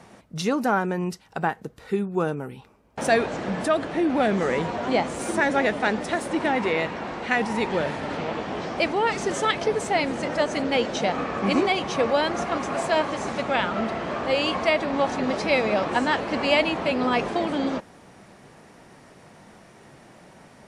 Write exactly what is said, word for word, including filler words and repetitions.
Jill Diamond about the poo wormery. So, dog poo wormery? Yes. Sounds like a fantastic idea. How does it work? It works exactly the same as it does in nature. Mm-hmm. In nature, worms come to the surface of the ground, they eat dead and rotting material, and that could be anything like fallen